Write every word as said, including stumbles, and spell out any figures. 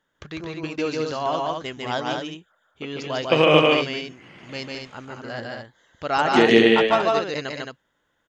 particularly there was a dog named Riley. He was like, uh, main, main, main, I remember that. But I, yeah, yeah, yeah. I probably did in a, in a